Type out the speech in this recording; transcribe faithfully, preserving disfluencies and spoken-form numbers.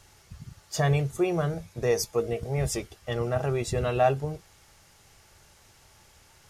Channing Freeman de Sputnik Music en una revisión al álbum.